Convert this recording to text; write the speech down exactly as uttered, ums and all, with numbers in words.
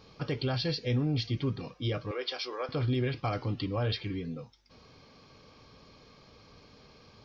Imparte clases en un instituto y aprovecha sus ratos libres para continuar escribiendo.